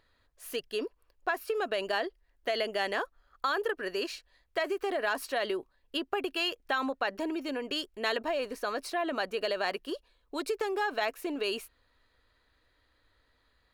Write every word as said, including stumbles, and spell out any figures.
సిక్కిం, పశ్చిమ బెంగాల్, తెలంగాణ, ఆంధ్రప్రదేశ్ తదితర రాష్ట్రాలు ఇప్పటికే తాము పద్దెనిమిది నుండి నలభై ఐదు సంవత్సరాల మధ్యగల వారికి ఉచితంగా వాక్సిన్ వేయిస్తున్నాయి.